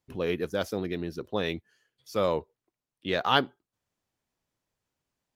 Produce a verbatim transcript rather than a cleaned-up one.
played if that's the only game he ends up playing. So, yeah, I'm